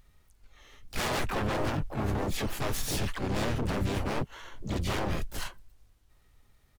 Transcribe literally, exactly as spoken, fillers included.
Caracolana couvre une surface circulaire d'environ de diamètre.